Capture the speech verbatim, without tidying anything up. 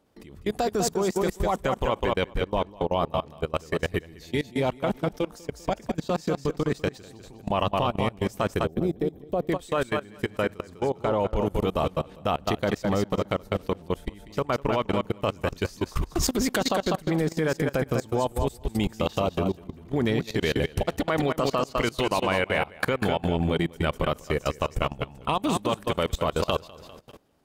Hitite Square este foarte aproape de preluat coroana de la seria Heritage, iar Cartoon se pare că deja se îmbăturește acest lucru maratoane în Statele Unite, toate episoadele din Hitite Square care au apărut vreodată. Da, cei care se mai uită la Cartoon vor fi cel mai probabil încântați de acest lucru. Să vă zic așa, pentru mine seria Hitite Square a fost un mix așa de lucruri bune și rele. Poate mai mult așa spre zona mai rea, că nu am urmărit neapărat seria asta prea mult. Am văzut doar câteva episoade așa.